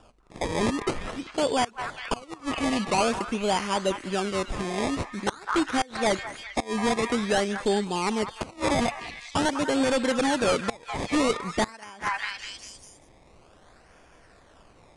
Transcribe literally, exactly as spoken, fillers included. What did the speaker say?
But like, I was kind of jealous of people that had like younger parents, not because like, oh, you have like a young cool mom, like, oh, I have like a little bit of an older, but still badass